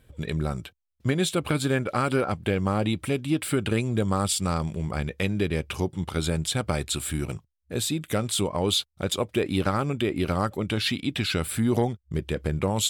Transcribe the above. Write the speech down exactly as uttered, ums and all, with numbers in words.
im Land. Ministerpräsident Adel Abdelmahdi plädiert für dringende Maßnahmen, um ein Ende der Truppenpräsenz herbeizuführen. Es sieht ganz so aus, als ob der Iran und der Irak unter schiitischer Führung mit der Pendance